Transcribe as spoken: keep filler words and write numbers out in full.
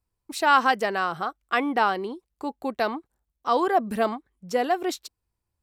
अधिकांशाः जनाः अण्डानि, कुक्कुटम्, औरभ्रं, जलवृश्चिकम्